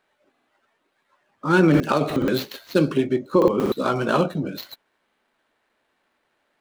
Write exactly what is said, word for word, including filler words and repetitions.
I'm an alchemist simply because I'm an alchemist.